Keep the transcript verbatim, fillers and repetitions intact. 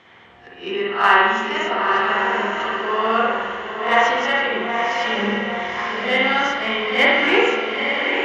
y raíces por la ciencia ficción. Venos en Netflix.